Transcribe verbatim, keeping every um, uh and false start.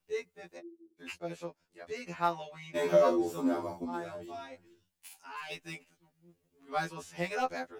big fifth anniversary special, yep. big Halloween. So I think we might as well hang it up after